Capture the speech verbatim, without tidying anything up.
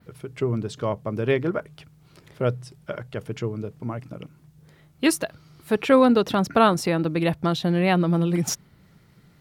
förtroendeskapande regelverk för att öka förtroendet på marknaden. Just det. Förtroende och transparens är ändå begrepp man känner igen om man har